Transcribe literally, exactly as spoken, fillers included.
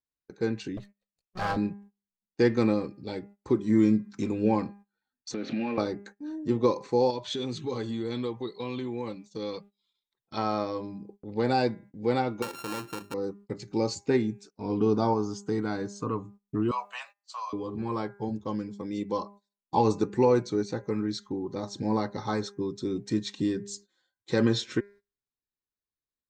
the country, and they're gonna like put you in in one. So it's more like you've got four options, but you end up with only one. So um, when I when I got selected for a particular state, although that was the state I sort of grew up in, so it was more like homecoming for me. But I was deployed to a secondary school that's more like a high school to teach kids chemistry,